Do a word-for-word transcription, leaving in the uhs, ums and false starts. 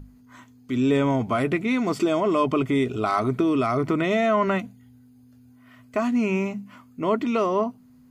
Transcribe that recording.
పిల్లేమో బయటకి, ముసలేమో లోపలికి లాగుతూ లాగుతూనే ఉన్నాయి. కానీ నోటిలో